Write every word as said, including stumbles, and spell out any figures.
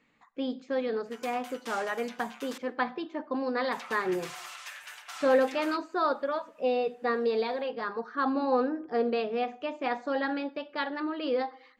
Pasticho, yo no sé si has escuchado hablar del pasticho. El pasticho es como una lasaña. Solo que nosotros eh, también le agregamos jamón, en vez de que sea solamente carne molida,